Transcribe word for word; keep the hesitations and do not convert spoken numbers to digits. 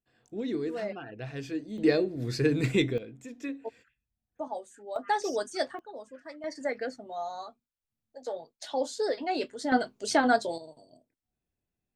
我以为他对，买的还是一点五升那个，这这不好说。但是我记得他跟我说，他应该是在一个什么那种超市，应该也不像不像那种